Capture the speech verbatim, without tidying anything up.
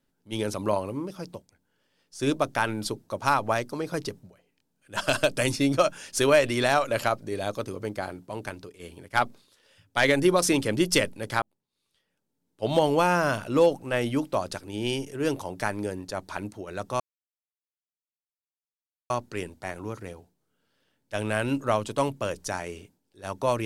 มีเงินสำรองแล้วไม่ค่อยตกซื้อประกันสุขภาพไว้ก็ไม่ค่อยเจ็บป่วยนะแต่จริงๆก็ซื้อไว้ดีแล้วนะครับดีแล้วก็ถือว่าเป็นการป้องกันตัวเองนะครับไปกันที่วัคซีนเข็มที่เจ็ดนะครับผมมองว่าโลกในยุคต่อจากนี้เรื่องของการเงินจะผันผวนแล้วก็เปลี่ยนแปลงรวดเร็วดังนั้นเราจะต้องเปิดใจแล้วก็